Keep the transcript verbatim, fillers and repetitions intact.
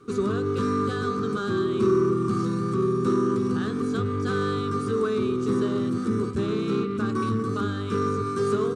was working down the mines, and sometimes the wages there were paid back in fines. So